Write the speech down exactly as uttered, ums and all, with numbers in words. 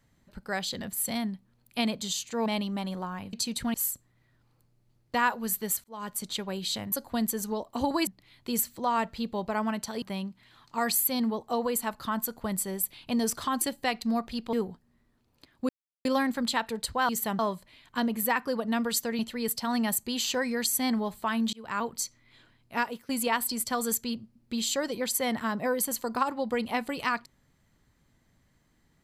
progression of sin, and it destroyed many, many lives. two twenty That was this flawed situation. Consequences will always, these flawed people, but I want to tell you something. Our sin will always have consequences, and those consequences affect more people too. We, we learn from chapter twelve, um, exactly what Numbers thirty-three is telling us. Be sure your sin will find you out. Uh, Ecclesiastes tells us, be, be sure that your sin, um, or it says, for God will bring every act